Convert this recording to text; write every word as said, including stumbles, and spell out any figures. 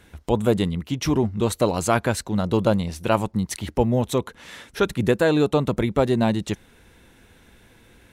Pod vedením Kičuru dostala zákazku na dodanie zdravotníckych pomôcok. Všetky detaily o tomto prípade nájdete